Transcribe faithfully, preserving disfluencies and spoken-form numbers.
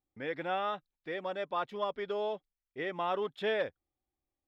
મેઘના, તે મને પાછું આપી દો. એ મારું જ છે.